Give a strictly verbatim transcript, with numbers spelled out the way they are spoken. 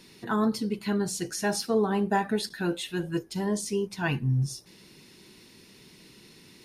went on to become a successful linebackers coach for the Tennessee Titans.